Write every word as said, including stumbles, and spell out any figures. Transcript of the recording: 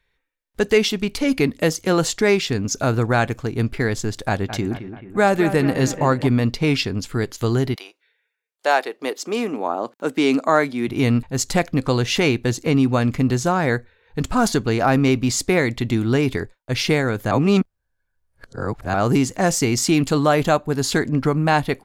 But they should be taken as illustrations of the radically empiricist attitude, rather than as argumentations for its validity. That admits, meanwhile, of being argued in as technical a shape as any one can desire, and possibly I may be spared to do later a share of that. While these essays seem to light up with a certain dramatic